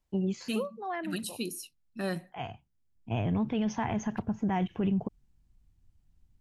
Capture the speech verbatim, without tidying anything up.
Isso Sim, não é é muito muito bom. difícil. É. É, é, eu não tenho essa, essa capacidade por enquanto.